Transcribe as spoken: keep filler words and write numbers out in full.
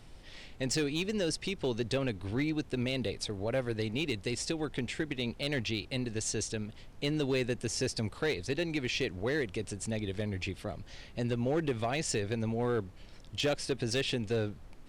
And so even those people that don't agree with the mandates or whatever they needed, they still were contributing energy into the system in the way that the system craves. It doesn't give a shit where it gets its negative energy from. And the more divisive and the more juxtaposition the